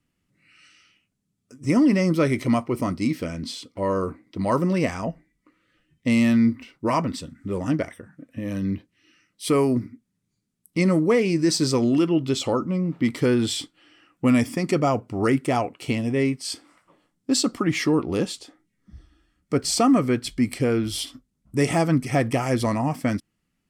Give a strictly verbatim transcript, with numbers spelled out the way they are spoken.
The only names I could come up with on defense are DeMarvin Leal and Robinson, the linebacker. And so in a way, this is a little disheartening because when I think about breakout candidates, this is a pretty short list. But some of it's because they haven't had guys on offense